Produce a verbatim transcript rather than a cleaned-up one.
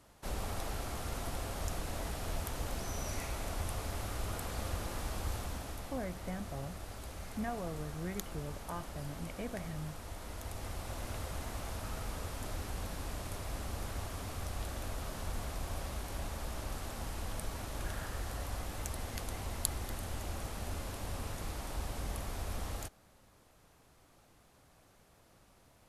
For example, Noah was ridiculed often and Abraham